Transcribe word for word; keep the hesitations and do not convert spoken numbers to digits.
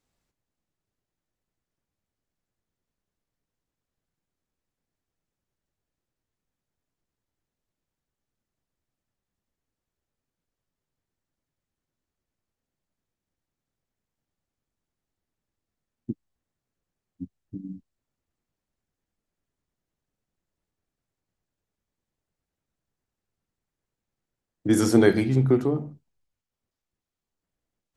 Wie ist es in der griechischen Kultur?